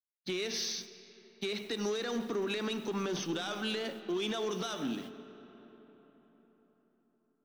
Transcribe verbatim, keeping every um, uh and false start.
que es que este no era un problema inconmensurable o inabordable.